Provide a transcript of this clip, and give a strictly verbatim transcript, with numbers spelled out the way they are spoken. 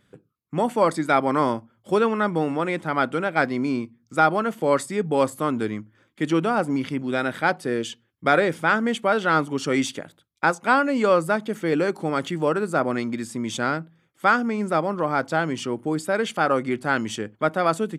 ما فارسی زبانا خودمونم به عنوان یه تمدن قدیمی زبان فارسی باستان داریم که جدا از میخی بودن خطش برای فهمش باید رمزگشاییش کرد. از قرن یازده که فعلای کمکی وارد زبان انگلیسی میشن، فهم این زبان راحت‌تر میشه و پشت سرش فراگیرتر میشه و توسط